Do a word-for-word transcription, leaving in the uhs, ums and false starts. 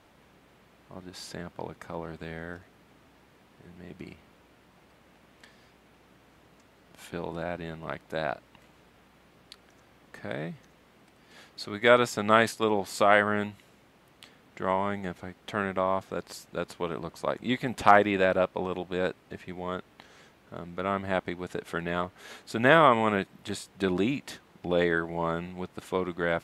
I'll just sample a color there and maybe fill that in like that. Okay, so we got us a nice little siren drawing. If I turn it off, that's that's what it looks like. You can tidy that up a little bit if you want, um, but I'm happy with it for now. So now I want to just delete layer one with the photograph